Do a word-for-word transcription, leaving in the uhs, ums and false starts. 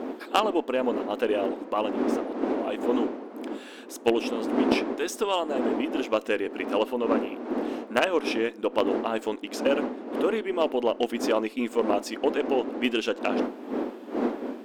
alebo priamo na materiáloch v balení samotného iPhoneu. Spoločnosť Which testovala najmä výdrž batérie pri telefonovaní. Najhoršie dopadol iPhone iks er, ktorý by mal podľa oficiálnych informácií od Apple vydržať až